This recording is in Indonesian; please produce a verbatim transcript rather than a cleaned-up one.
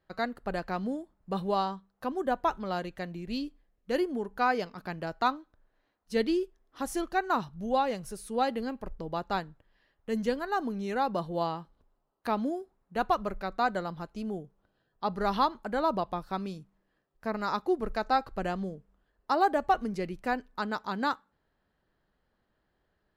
katakan kepada kamu bahwa kamu dapat melarikan diri dari murka yang akan datang. Jadi, hasilkanlah buah yang sesuai dengan pertobatan. Dan janganlah mengira bahwa kamu dapat berkata dalam hatimu, Abraham adalah bapa kami. Karena aku berkata kepadamu, Allah dapat menjadikan anak-anak